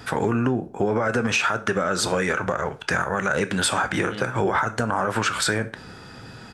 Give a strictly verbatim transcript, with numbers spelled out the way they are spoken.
فاقول له هو بقى ده مش حد بقى صغير بقى وبتاع ولا ابن صاحبي ولا بتاع، مم. هو حد انا اعرفه شخصيا.